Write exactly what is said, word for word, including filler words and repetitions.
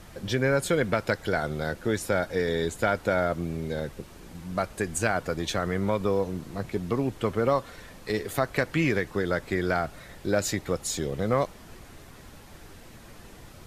Generazione Bataclan, questa è stata mh, battezzata, diciamo, in modo anche brutto, però eh, fa capire quella che è la, la situazione, no?